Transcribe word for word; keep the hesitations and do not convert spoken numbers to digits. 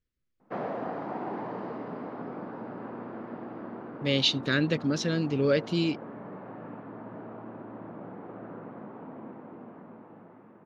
ماشي، انت عندك مثلا دلوقتي.